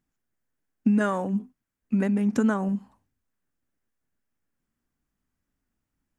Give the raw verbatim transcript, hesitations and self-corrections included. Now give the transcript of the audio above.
Não. Memento não.